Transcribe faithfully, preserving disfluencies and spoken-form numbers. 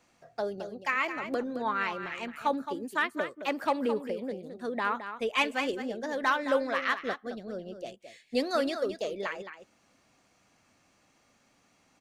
từ những cái mà bên ngoài mà em không kiểm soát được, em không điều khiển được những thứ đó, thì em phải hiểu những cái thứ đó luôn là áp lực với những người như chị. Những người như tụi chị lại